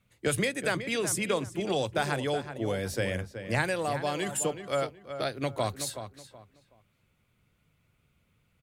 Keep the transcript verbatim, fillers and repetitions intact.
Jos mietitään Bill Sidon tuloa tähän joukkueeseen, niin hänellä on vain yksi, so- äh, tai no kaksi.